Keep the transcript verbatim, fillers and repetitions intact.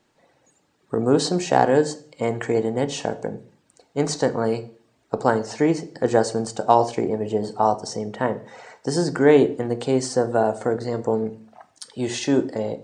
Remove some shadows and create an edge sharpen, instantly applying three adjustments to all three images all at the same time. This is great in the case of, uh, for example, you shoot a